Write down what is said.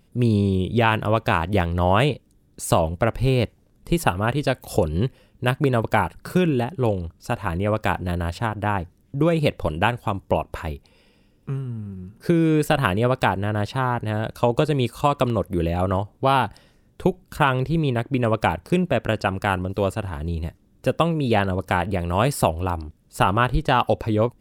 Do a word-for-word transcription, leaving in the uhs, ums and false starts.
มียานอวกาศอย่างน้อยสองประเภทที่สามารถที่จะขนนักบินอวกาศขึ้นและลงสถานีอวกาศนานาชาติได้ด้วยเหตุผลด้านความปลอดภัยคือสถานีอวกาศนานาชาตินะฮะเขาก็จะมีข้อกำหนดอยู่แล้วเนาะว่าทุกครั้งที่มีนักบินอวกาศขึ้นไปประจำการบนตัวสถานีเนี่ยจะต้องมียานอวกาศอย่างน้อยสองลำสามารถที่จะอพยพ